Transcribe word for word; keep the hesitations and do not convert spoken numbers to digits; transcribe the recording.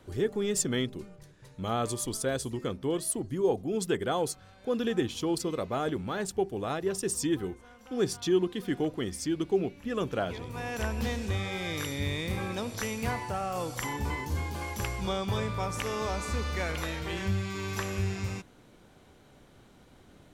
reconhecimento. Mas o sucesso do cantor subiu alguns degraus quando ele deixou seu trabalho mais popular e acessível, um estilo que ficou conhecido como pilantragem. Eu era neném, não tinha talco, mamãe passou açúcar em mim.